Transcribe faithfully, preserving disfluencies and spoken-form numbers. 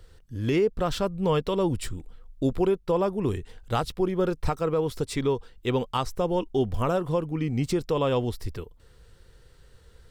লে প্রাসাদ নয় তলা উঁচু। উপরের তলাগুলোয় রাজপরিবারের থাকার ব্যবস্থা ছিল এবং আস্তাবল ও ভাঁড়ার ঘরগুলি নীচের তলায় অবস্থিত।